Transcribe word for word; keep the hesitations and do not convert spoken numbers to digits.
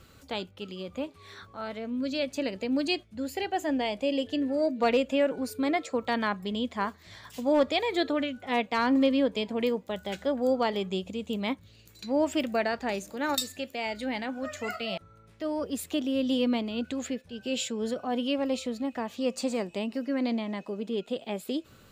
Type के लिए थे और मुझे अच्छे लगते। मुझे दूसरे पसंद आए थे लेकिन वो बड़े थे और उसमें ना छोटा नाप भी नहीं था। वो होते हैं ना जो थोड़े टांग में भी होते हैं थोड़े ऊपर तक, वो वाले देख रही थी मैं। वो फिर बड़ा था इसको ना, और इसके पैर जो है ना वो छोटे हैं। तो इसके लिए लिए मैंने टू फिफ्टी के शूज़, और ये वाले शूज़ ना काफ़ी अच्छे चलते हैं क्योंकि मैंने नैना को भी दिए थे ऐसे ही।